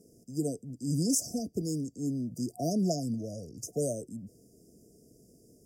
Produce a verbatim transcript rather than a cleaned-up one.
you know, it is happening in the online world where